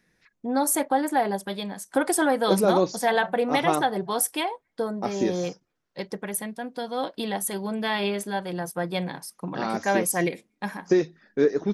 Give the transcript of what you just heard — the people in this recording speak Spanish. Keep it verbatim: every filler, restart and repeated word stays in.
No sé cuál es la de las ballenas. Creo que solo hay Es dos, la ¿no? O sea, dos. la primera es la Ajá, del bosque, así donde es. eh, te presentan todo, y la segunda es la de las ballenas, como la que acaba Así de es. salir. Ajá. Sí, eh,